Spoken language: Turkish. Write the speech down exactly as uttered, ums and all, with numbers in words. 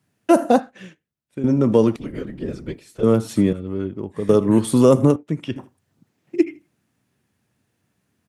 Senin de balıklı gölü gezmek istemezsin yani böyle o kadar ruhsuz anlattın ki.